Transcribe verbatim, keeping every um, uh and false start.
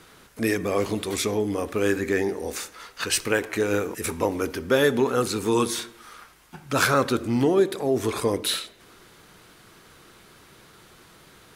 neerbuigend of zo, maar prediking of gesprekken in verband met de Bijbel enzovoort. Dan gaat het nooit over God.